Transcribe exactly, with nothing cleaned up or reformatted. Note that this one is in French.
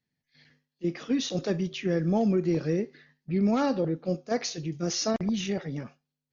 Les crues sont habituellement modérées, du moins dans le contexte du bassin ligérien.